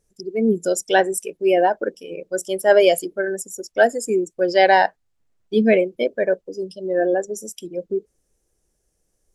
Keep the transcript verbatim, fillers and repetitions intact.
de mis dos clases que fui a dar, porque pues quién sabe, y así fueron esas dos clases y después ya era diferente, pero pues en general las veces que yo fui